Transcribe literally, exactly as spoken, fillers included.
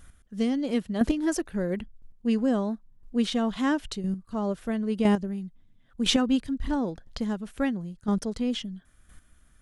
Then, if nothing has occurred, we will, we shall have to call a friendly gathering. We shall be compelled to have a friendly consultation.